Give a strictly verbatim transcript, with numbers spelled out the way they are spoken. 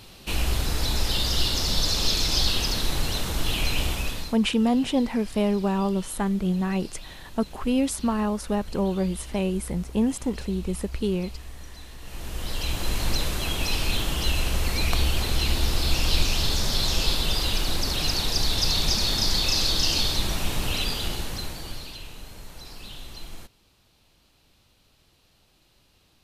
When she mentioned her farewell of Sunday night, a queer smile swept over his face and instantly disappeared.